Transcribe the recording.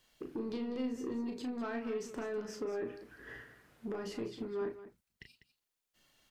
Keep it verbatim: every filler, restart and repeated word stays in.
İngiliz ünlü kim var? Harry Styles var. Başka kim var?